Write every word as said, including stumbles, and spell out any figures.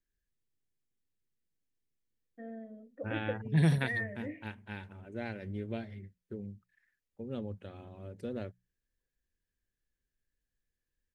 À, cậu biết À, rồi à. à, à, hóa ra là như vậy. Chung cũng là một trò rất là